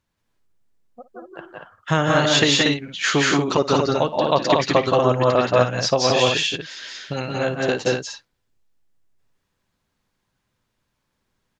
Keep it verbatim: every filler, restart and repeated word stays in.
Ha şey şey şu, şu kadın, kadın at, at, at gibi kadın var bir tane, tane savaşçı. Hı, evet evet. evet.